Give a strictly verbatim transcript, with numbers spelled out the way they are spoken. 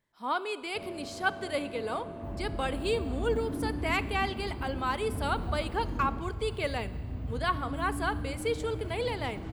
हम ई देखि निःशब्द रहि गेलहुँ जे बड़ही मूल रूपसँ तय कयल गेल अलमारीसँ पैघक आपूर्ति कयलनि मुदा हमरासँ बेसी शुल्क नहि लेलनि।